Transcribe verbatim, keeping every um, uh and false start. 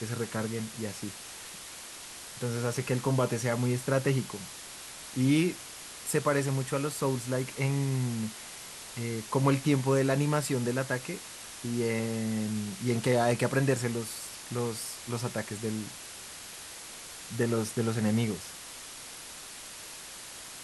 que se recarguen y así. Entonces hace que el combate sea muy estratégico. Y se parece mucho a los Souls-like en eh, como el tiempo de la animación del ataque y en, y en que hay que aprenderse los, los, los ataques del, de, los, de los enemigos.